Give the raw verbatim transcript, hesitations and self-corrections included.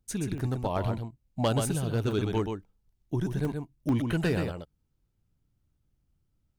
എടുക്കുന്ന പാഠം മനസ്സിലാകാതെ വരുമ്പോൾ ഒരുതരം ഉത്കണ്ഠയാണ്.